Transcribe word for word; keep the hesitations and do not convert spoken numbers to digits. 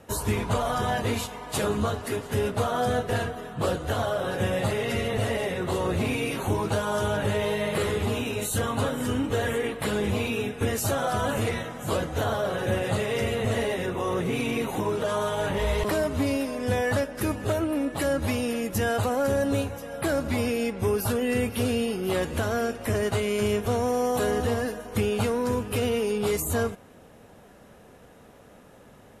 बारिश चमकते बादल बता रहे हैं वही खुदा है। कहीं समंदर कहीं पे साहिल बता रहे हैं वही खुदा है। कभी लड़कपन कभी जवानी कभी बुजुर्गी अता करे वो तरक्कियों के ये सब